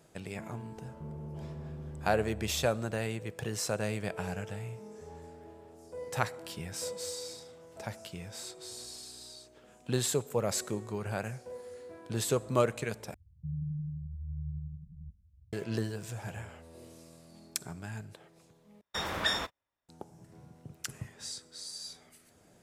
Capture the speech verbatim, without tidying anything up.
Helige Ande. Herre, vi bekänner dig, vi prisar dig, vi ärar dig. Tack Jesus. Tack Jesus. Lys upp våra skuggor, Herre. Lys upp mörkret, Herre. Liv, Herre. Amen.